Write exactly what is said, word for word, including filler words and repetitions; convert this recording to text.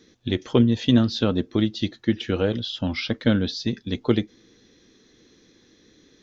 Les premiers financeurs des politiques culturelles sont, chacun le sait, les collectivités.